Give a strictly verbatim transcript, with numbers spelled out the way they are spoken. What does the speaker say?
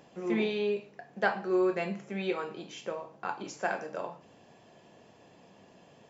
three dark blue then three on each door uh each side of the door